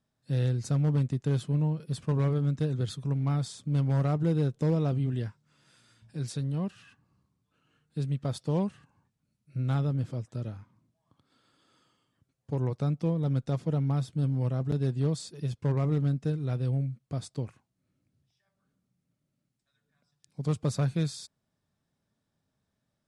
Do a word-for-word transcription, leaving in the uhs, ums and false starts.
El Salmo veintitrés uno es probablemente el versículo más memorable de toda la Biblia. El Señor es mi pastor, nada me faltará. Por lo tanto, la metáfora más memorable de Dios es probablemente la de un pastor. Otros pasajes